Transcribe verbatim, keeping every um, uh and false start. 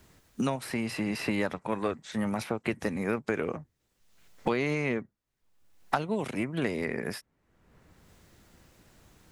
No, sí, sí, sí, ya recuerdo el sueño más feo que he tenido, pero fue algo horrible. es-